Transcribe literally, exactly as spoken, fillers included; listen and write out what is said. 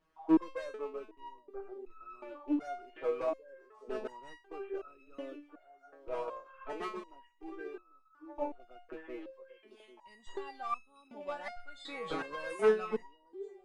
خوب برنامه‌تون به همین همه خوبم. انشالله مبارک باشه ایام و هممون مشغول عاقبت بخیر باشیم. انشالله مبارک باشه.